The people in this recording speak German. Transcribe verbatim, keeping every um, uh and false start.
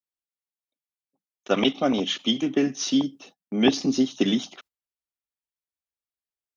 Damit man ihr Spiegelbild sieht, müssen sich die Lichtquellen